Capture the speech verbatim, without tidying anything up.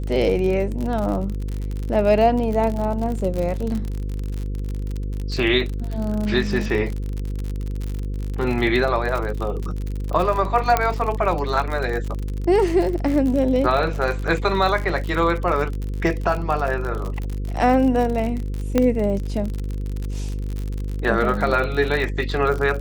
series, no. La verdad ni dan ganas de verla. Sí, no, sí, sí, sí. En mi vida la voy a ver, la verdad. O a lo mejor la veo solo para burlarme de eso. Ándale. ¿Sabes? Es, es tan mala que la quiero ver para ver qué tan mala es de verdad. Ándale, sí, de hecho. Y a ver, ojalá Lilo y Stitch no les vaya